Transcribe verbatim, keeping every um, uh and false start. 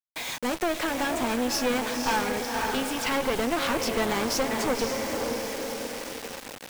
来对抗刚才那些呃 Easy Tiger 的那好几个男生，错就。